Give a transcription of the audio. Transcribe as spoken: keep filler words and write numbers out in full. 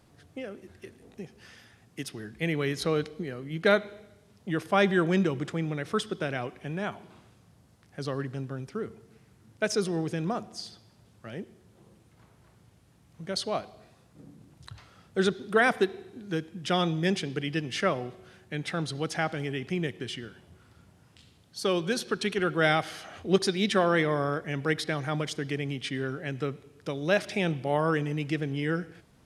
You know, it, it, it's weird. Anyway, so it, you know, you've got your five-year window between when I first put that out and now has already been burned through. That says we're within months, right? Well, guess what? There's a graph that, that John mentioned, but he didn't show in terms of what's happening at A P N I C this year. So this particular graph looks at each R A R and breaks down how much they're getting each year, and the, the left-hand bar in any given year